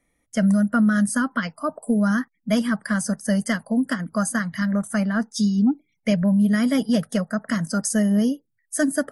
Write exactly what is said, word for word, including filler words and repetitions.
จำนวนประมาณยี่สิบปลายครอบครัวได้รับค่าสดเสยจากโครงการก่อสร้างทางรถไฟลาวจีนแต่บ่มีรายละเอียดเกี่ยวกับการสดเสยซึ่งสะพ